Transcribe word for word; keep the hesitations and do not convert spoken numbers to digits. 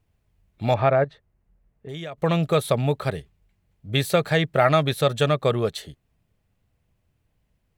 ମହାରାଜ୍, ଏଇ ଆପଣଙ୍କ ସମ୍ମୁଖରେ, ବିଷ ଖାଇ ପ୍ରାଣ ବିସର୍ଜନ କରୁଅଛି ।